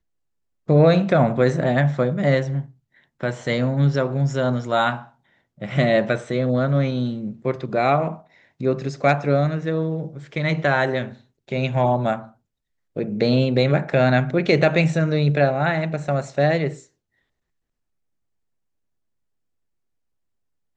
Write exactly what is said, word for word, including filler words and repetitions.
Foi então, pois é, foi mesmo. Passei uns alguns anos lá. É, passei um ano em Portugal e outros quatro anos eu fiquei na Itália, fiquei em Roma. Foi bem, bem bacana. Por quê? Tá pensando em ir pra lá, é? Passar umas férias?